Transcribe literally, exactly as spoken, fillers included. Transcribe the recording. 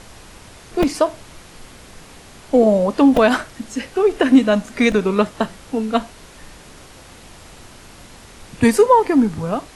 또 있어? 어, 어떤 거야? 또 있다니 난 그게 더 놀랐다. 뭔가. 뇌소막염이 뭐야?